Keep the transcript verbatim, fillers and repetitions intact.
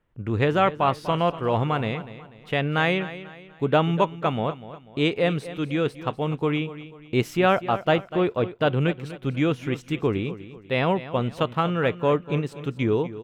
দুহেজাৰ পাঁচ চনত ৰহমানে চেন্নাইৰ কোডাম্বক্কামত এ এম ষ্টুডিঅ' স্থাপন কৰি এছিয়াৰ আটাইতকৈ অত্যাধুনিক ষ্টুডিঅ' সৃষ্টি কৰি তেওঁৰ পঞ্চথান ৰেকৰ্ড ইন ষ্টুডিঅ'